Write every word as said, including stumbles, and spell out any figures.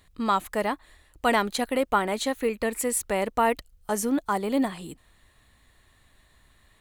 माफ करा, पण आमच्याकडे पाण्याच्या फिल्टरचे स्पेअर पार्ट अजून आलेले नाहीत.